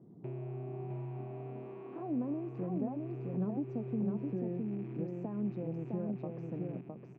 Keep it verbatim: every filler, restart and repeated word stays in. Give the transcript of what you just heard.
Hi, my name's Linda, and I'll be taking you through your sound journey here at Vox Cinema.